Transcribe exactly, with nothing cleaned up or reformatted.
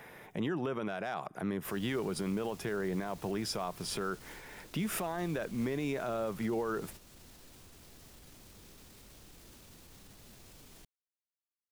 and you're living that out. I mean, for you, it was in military and now police officer. Do you find that many of your